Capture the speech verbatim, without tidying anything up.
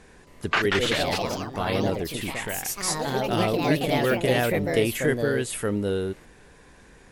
the British, British album, album by another two tracks. tracks. Uh, uh, we can work it out in Day Trippers from the